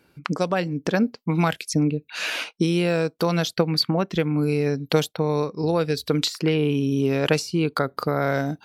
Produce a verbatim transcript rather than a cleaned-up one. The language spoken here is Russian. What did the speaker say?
глобальный тренд в маркетинге. И то, на что мы смотрим, и то, что ловят в том числе и Россия как